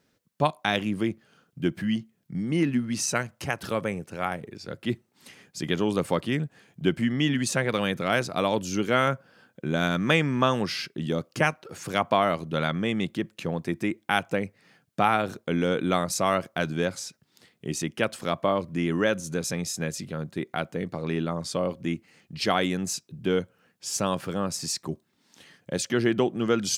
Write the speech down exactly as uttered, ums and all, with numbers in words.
pas arrivé depuis mille huit cent quatre-vingt-treize, OK? C'est quelque chose de fucké, là. Depuis mille huit cent quatre-vingt-treize, alors durant la même manche, il y a quatre frappeurs de la même équipe qui ont été atteints par le lanceur adverse. Et c'est quatre frappeurs des Reds de Cincinnati qui ont été atteints par les lanceurs des Giants de San Francisco. Est-ce que j'ai d'autres nouvelles du